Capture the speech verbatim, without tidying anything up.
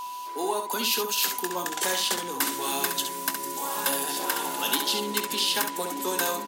Uwa konsho shukuwa mtashe no wacha. Malichin di pisha potola.